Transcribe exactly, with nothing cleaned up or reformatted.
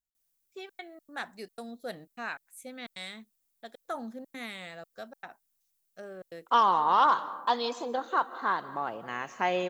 ที่มันแบบอยู่ตรงสวนผักใช่ไหมแล้วก็ตรงขึ้นมาแล้วก็แบบเอออ๋ออันนี้ฉันก็ขับผ่านบ่อยนะใช่